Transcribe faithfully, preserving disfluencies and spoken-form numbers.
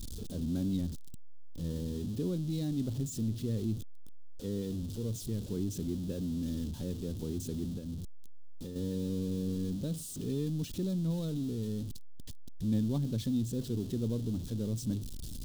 ألمانيا. الدول دي يعني بحس ان فيها ايه الفرص فيها كويسة جدا، الحياة فيها كويسة جدا. بس المشكلة ان هو ان الواحد عشان يسافر وكده برضو محتاجة راس مال